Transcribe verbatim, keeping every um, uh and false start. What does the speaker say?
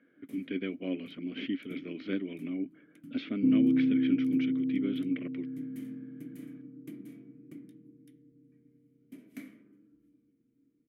que conté deu boles amb les xifres del zero al nou, es fan nou extraccions consecutives amb reposició.